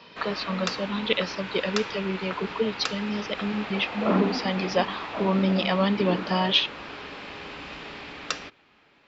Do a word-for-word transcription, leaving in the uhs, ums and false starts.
Bwasonga Solange asabye abitabiriye gukurikira neza inyigisho no gusangiza ubumenyi abandi bataje